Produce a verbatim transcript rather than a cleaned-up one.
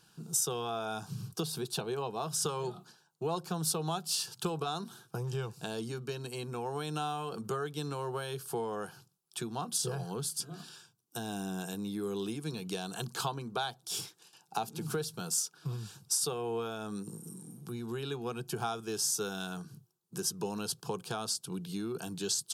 Så uh, da switcher vi over. So, yeah. Welcome so much, Torben. Thank you. Uh, you've been in Norway now, Bergen, Norway, for two months yeah. almost. Yeah. Uh, and you're leaving again and coming back after mm. Christmas. Mm. So um, we really wanted to have this uh, this bonus podcast with you and just